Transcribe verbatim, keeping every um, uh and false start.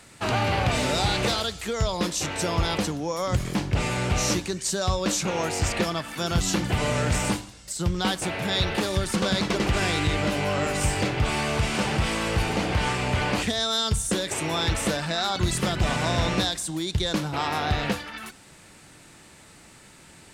I got a girl and she don't have to work. She can tell which horse is gonna finish in first. Some nights of painkillers make the pain even worse. Came in six lengths ahead. We spent the whole next week getting high.